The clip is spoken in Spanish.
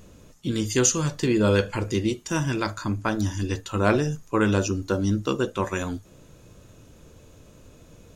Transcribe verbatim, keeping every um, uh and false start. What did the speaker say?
Inició sus actividades partidistas en las campañas electorales por el Ayuntamiento de Torreón.